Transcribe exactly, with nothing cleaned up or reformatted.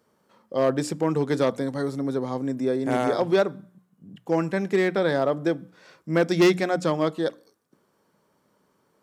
Disappoint होके जाते हैं, भाई उसने मुझे भाव नहीं दिया, ये नहीं दिया। अब यार कंटेंट क्रिएटर है यार, अब दे मैं तो यही कहना चाहूँगा कि